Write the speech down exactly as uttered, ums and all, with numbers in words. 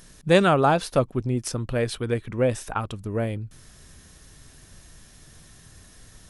Then our livestock would need some place where they could rest out of the rain.